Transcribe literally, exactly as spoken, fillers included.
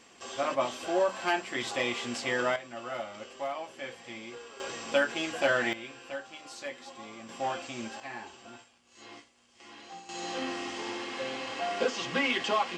Got about four country stations here right in a row, twelve fifty, thirteen thirty, thirteen sixty, and fourteen ten. This is me you're talking